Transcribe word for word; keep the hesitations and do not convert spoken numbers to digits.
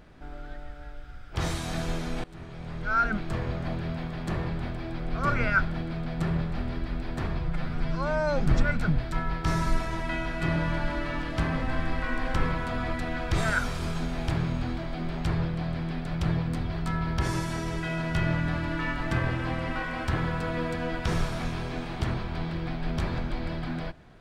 Got him. Oh yeah. Oh, Jacob. Yeah.